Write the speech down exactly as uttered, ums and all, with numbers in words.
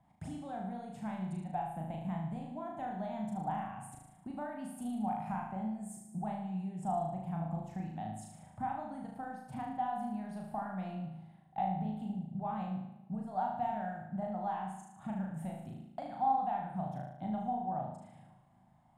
people are really trying to do the best that they can. They want their land to last. We've already seen what happens when you use all of the chemical treatments. Probably the first ten thousand years of farming and making wine was a lot better than the last one hundred fifty in all of agriculture, in the whole world.